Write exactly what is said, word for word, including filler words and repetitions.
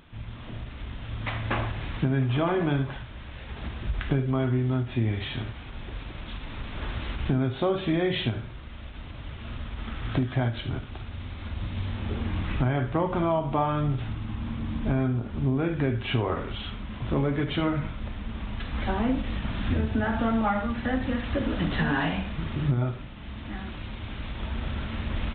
And enjoyment is my renunciation. And association, detachment. I have broken all bonds and ligatures. What's a ligature? Ties. Isn't that what Marvel said yesterday? A tie. Yeah.